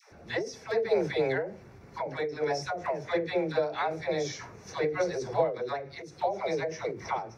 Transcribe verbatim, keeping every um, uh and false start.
This flipping finger, completely messed up from flipping the unfinished flippers, it's horrible. Like, its often is actually cut.